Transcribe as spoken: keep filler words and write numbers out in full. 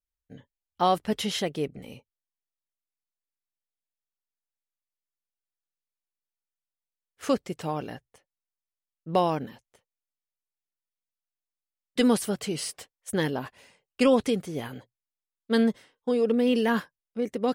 of Patricia Gibney. sjuttiotalet. Barnet. Du måste vara tyst, snälla. Gråt inte igen. Men hon gjorde mig illa. Vill tillbaka